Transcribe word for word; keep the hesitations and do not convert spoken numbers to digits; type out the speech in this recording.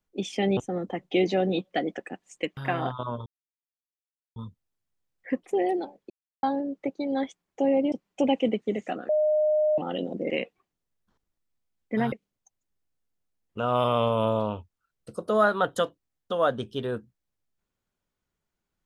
一緒にその卓球場に行ったりとかしてたから、ああ。うん。普通の一般的な人よりちょっとだけできるかなもあるので、で、なんあ、かあーってことは、まあちょっとはできる